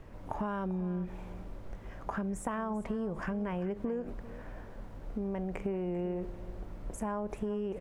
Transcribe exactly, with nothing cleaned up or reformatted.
ความความเศร้าที่อยู่ข้างในลึกๆมันคือเศร้าที่